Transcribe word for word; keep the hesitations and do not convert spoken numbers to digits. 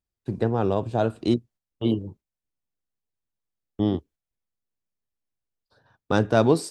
في الجامعة اللي هو مش عارف ايه. ايوه. مم. ما انت بص،